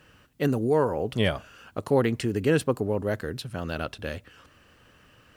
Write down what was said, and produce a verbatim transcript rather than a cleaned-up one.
in the world, yeah. according to the Guinness Book of World Records. I found that out today.